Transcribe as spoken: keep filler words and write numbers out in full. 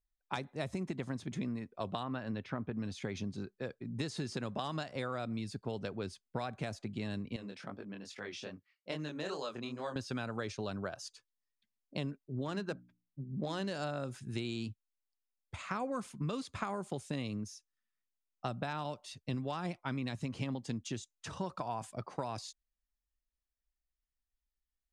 I, I think the difference between the Obama and the Trump administrations, uh, this is an Obama era musical that was broadcast again in the Trump administration in the middle of an enormous amount of racial unrest. And one of the one of the powerful, most powerful things about, and why, I mean, I think Hamilton just took off across